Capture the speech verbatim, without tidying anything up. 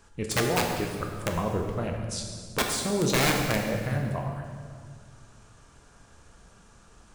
It's a lot different from other planets, but so is our planet Anvar.